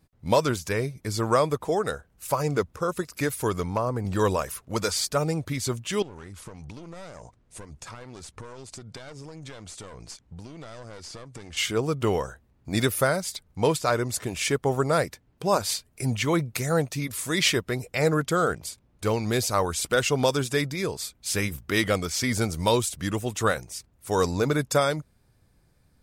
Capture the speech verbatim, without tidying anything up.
Mother's Day is around the corner. Find the perfect gift for the mom in your life with a stunning piece of jewelry from Blue Nile. From timeless pearls to dazzling gemstones, Blue Nile has something she'll adore. Need it fast? Most items can ship overnight. Plus, enjoy guaranteed free shipping and returns. Don't miss our special Mother's Day deals. Save big on the season's most beautiful trends. For a limited time,